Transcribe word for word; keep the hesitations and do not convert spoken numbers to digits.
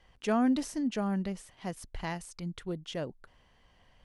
Jaundice and jaundice has passed into a joke.